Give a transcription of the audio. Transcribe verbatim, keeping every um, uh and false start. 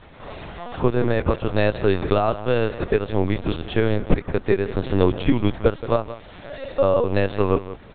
Tako da me je pač odnesla iz glasbe, s katero sem v bistvu začel in prek katere sem se naučil lutkarstva, odnesla v